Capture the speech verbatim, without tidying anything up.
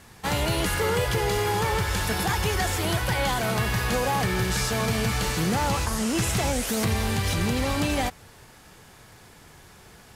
今を愛していこう君の未来